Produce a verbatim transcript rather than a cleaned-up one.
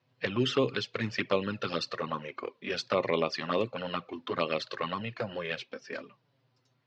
El uso es principalmente gastronómico y está relacionado con una cultura gastronómica muy especial.